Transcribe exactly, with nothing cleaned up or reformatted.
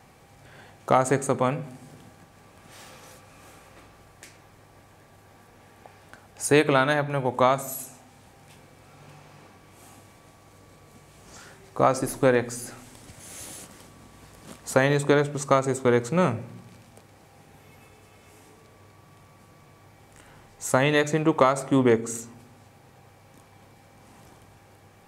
cos x अपन सेक लाना है अपने को cos cos square x, sine square x plus cos square x ना, sine x into cos cube x,